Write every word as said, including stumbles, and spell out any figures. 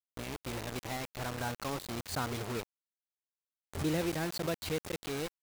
विधायक धर्मलाल कौशिक शामिल हुए। बिल्हा विधानसभा क्षेत्र के